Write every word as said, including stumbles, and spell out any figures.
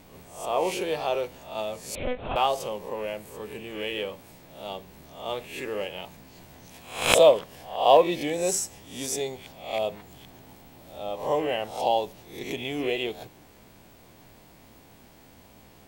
Uh, I will show you how to uh, dial tone program for G N U Radio um, on a computer right now. So I'll be doing this using um, a program called the G N U Radio.